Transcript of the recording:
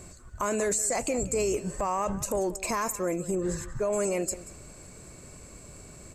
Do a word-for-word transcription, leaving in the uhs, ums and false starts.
On their second date, Bob told Catherine he was going into